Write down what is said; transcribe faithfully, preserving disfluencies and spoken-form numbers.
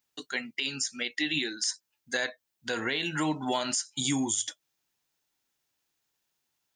contains materials that the railroad once used.